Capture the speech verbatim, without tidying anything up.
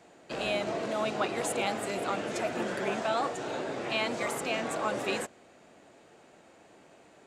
in knowing what your stance is on protecting the Greenbelt and your stance on Facebook.